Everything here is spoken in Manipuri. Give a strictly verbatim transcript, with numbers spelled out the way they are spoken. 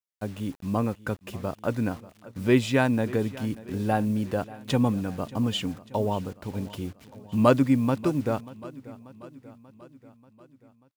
ꯒꯤ ꯃꯉꯛ ꯀꯛꯈꯤꯕ ꯑꯗꯨꯅ ꯕꯤꯖꯌꯅꯒꯔꯒꯤ ꯂꯥꯟꯃꯤꯗ ꯆꯃꯝꯅꯕ ꯑꯃꯁꯨꯡ ꯑꯋꯥꯕ ꯊꯣꯛꯍꯟꯈꯤ꯫ ꯃꯗꯨꯒꯤ ꯃꯇꯨꯡꯗ